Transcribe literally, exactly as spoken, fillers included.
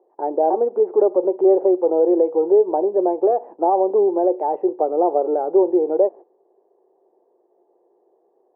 and Ameen breeze கூட பார்த்தீங்கன்னா கிளியரிஃபை பண்ணுவார், லைக் வந்து மணி இந்த பேங்க்கில் நான் வந்து உன் மேலே கேஷிங் பண்ணலாம் வரல, அது வந்து என்னோட